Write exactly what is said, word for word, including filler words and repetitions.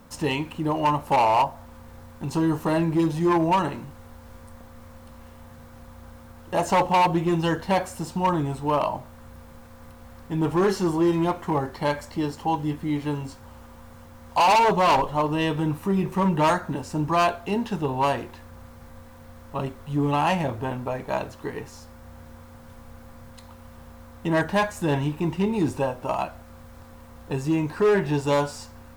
stink, you don't want to fall, and so your friend gives you a warning. That's how Paul begins our text this morning as well. In the verses leading up to our text, he has told the Ephesians all about how they have been freed from darkness and brought into the light, like you and I have been by God's grace. In our text then, he continues that thought as he encourages us